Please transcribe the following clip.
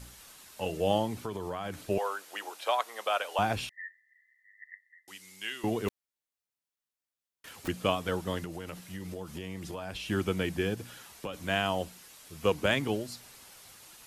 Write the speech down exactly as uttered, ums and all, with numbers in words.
along for the ride for. We were talking about it last year. We knew it. We thought they were going to win a few more games last year than they did, but now the Bengals